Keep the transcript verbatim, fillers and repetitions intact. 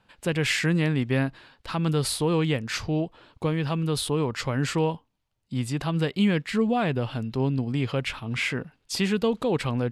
在这十年里边，他们的所有演出，关于他们的所有传说，以及他们在音乐之外的很多努力和尝试，其实都构成了